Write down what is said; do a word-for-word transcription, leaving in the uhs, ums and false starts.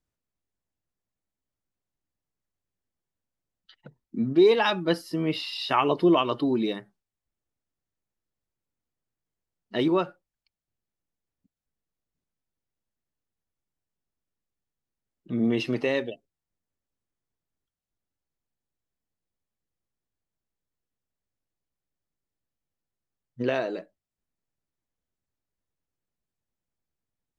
بيلعب بس مش على طول على طول يعني. ايوه. مش متابع. لا لا.